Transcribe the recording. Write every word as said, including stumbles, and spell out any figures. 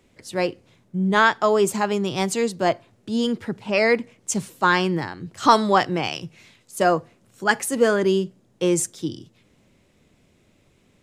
right? Not always having the answers, but being prepared to find them, come what may. So flexibility is key.